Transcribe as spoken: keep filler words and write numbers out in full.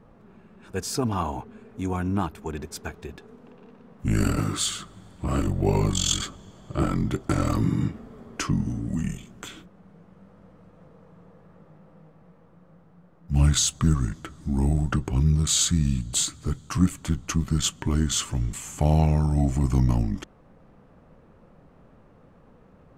That somehow you are not what it expected. Yes, I was and am too weak. My spirit rode upon the seeds that drifted to this place from far over the mountain.